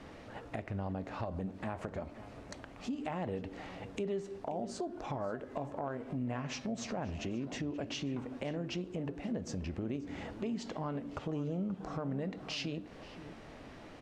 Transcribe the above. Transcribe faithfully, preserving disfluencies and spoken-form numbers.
economic hub in Africa. He added, "It is also part of our national strategy to achieve energy independence in Djibouti based on clean, permanent, cheap,